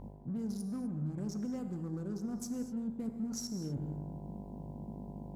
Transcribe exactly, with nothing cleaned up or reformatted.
бездумно разглядывала разноцветные пятна света.